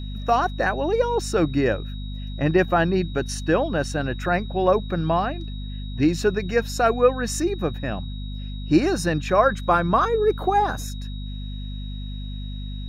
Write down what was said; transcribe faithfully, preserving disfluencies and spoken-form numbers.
thought, that will he also give. And if I need but stillness and a tranquil open mind, these are the gifts I will receive of him. He is in charge by my request.